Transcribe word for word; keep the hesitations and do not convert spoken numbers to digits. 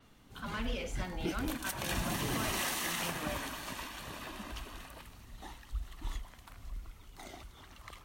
Amari esan nion, atematikoa ikasten nahi duela.